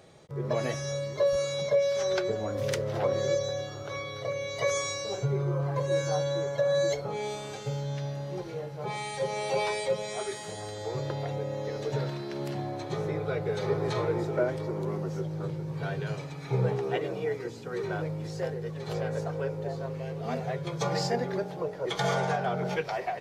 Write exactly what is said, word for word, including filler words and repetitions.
Good morning. Good morning. How are you? It seems like a, these facts in the room are just perfect. I know. But I didn't hear your story about it. You said it. Did you send a clip to somebody? I, I, I sent a clip to my cousin. No, no, no. I had